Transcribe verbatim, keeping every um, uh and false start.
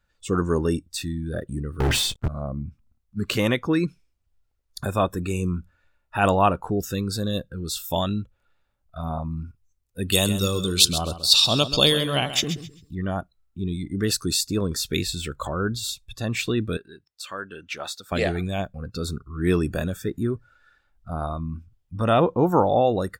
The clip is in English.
sort of relate to that universe. Um, mechanically, I thought the game had a lot of cool things in it. It was fun. Um, again, again, though, there's, there's not a ton of player interaction. You're not, you know, you're basically stealing spaces or cards potentially, but it's hard to justify yeah. doing that when it doesn't really benefit you. Um, but I, overall, like,